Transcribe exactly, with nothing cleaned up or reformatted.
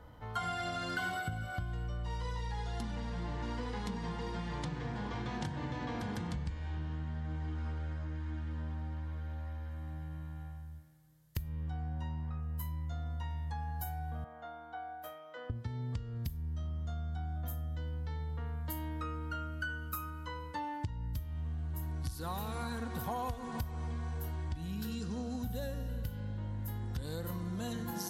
زردها بیهوده قرمز